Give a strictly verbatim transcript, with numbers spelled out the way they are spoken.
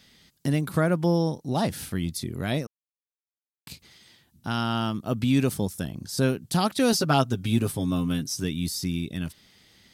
an incredible life for you two, right? Um, a beautiful thing. So talk to us about the beautiful moments that you see in a